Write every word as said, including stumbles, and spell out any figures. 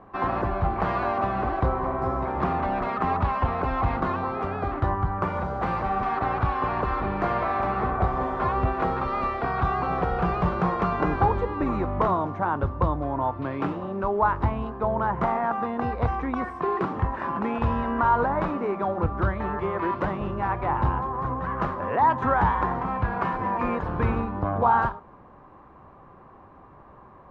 Trying to bum one off me. No, I ain't gonna have any extra, you see. Me and my lady gonna drink everything I got. That's right, it's B Y